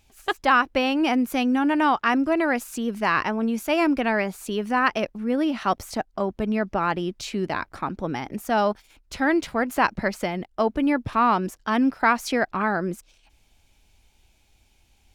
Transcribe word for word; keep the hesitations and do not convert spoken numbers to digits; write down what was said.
stopping and saying, no, no, no, I'm going to receive that. And when you say I'm going to receive that, it really helps to open your body to that compliment. And so turn towards that person, open your palms, uncross your arms.